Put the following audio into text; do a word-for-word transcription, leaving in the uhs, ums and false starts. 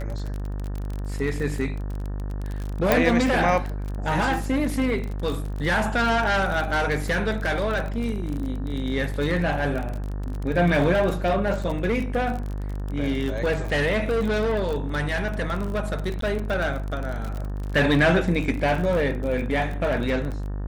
no sé. Sí, sí, sí. Bueno, Oye, mira, estimado... ajá, sí, sí, sí, pues ya está arreciando el calor aquí y, y estoy en la, la... Mira, me voy a buscar una sombrita y Perfecto. Pues te dejo y luego mañana te mando un WhatsAppito ahí para, para terminar de finiquitar lo, de, lo del viaje para el viernes.